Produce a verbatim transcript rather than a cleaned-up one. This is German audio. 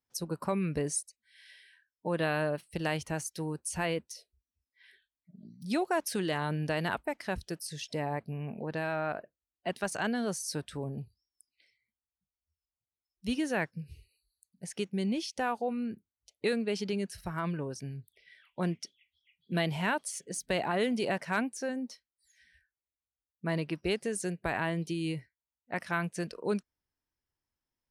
dazu gekommen bist. Oder vielleicht hast du Zeit, Yoga zu lernen, deine Abwehrkräfte zu stärken oder etwas anderes zu tun. Wie gesagt, es geht mir nicht darum, irgendwelche Dinge zu verharmlosen. Und mein Herz ist bei allen, die erkrankt sind. Meine Gebete sind bei allen, die erkrankt sind. Und